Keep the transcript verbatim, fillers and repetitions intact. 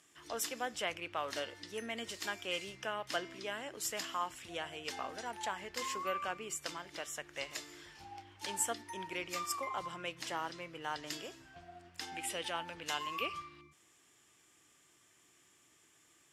और उसके बाद जैगरी पाउडर, ये मैंने जितना कैरी का पल्प लिया है उससे हाफ लिया है ये पाउडर। आप चाहे तो शुगर का भी इस्तेमाल कर सकते हैं। इन सब इंग्रेडिएंट्स को अब हम एक जार में मिला लेंगे, मिक्सर जार में मिला लेंगे।